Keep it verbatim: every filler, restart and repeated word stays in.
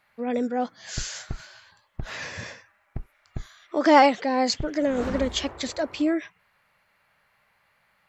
running, bro. Okay, guys, we're gonna we're gonna check just up here.